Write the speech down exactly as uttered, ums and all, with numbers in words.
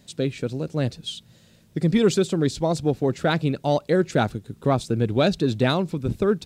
Space Shuttle Atlantis. The computer system responsible for tracking all air traffic across the Midwest is down for the third time.